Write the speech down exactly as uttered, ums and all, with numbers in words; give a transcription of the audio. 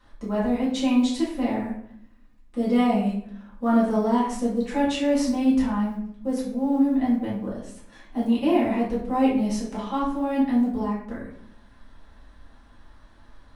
The weather had changed to fair. The day, one of the last of the treacherous May-time, was warm and windless, and the air had the brightness of the hawthorn and the blackbird.